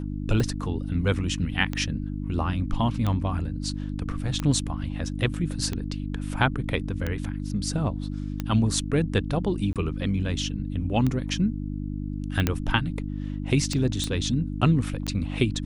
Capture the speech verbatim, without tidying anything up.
political and revolutionary action, relying partly on violence, the professional spy has every facility to fabricate the very facts themselves, and will spread the double evil of emulation in one direction, and of panic, hasty legislation, unreflecting hate